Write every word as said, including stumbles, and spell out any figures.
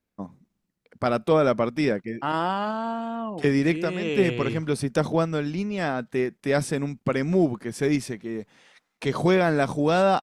No, para toda la partida, que, Ah, que ok. directamente, por ejemplo, si estás jugando en línea, te, te hacen un pre-move, que se dice que, que juegan la jugada